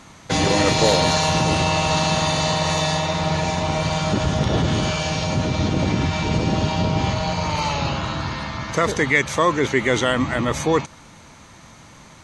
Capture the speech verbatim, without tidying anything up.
Tough to get focused because I'm I'm a fourth.